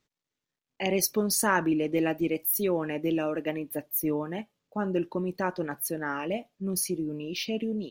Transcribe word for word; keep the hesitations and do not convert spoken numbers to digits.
È responsabile della direzione della organizzazione quando il Comitato Nazionale non si riunisce e riunito.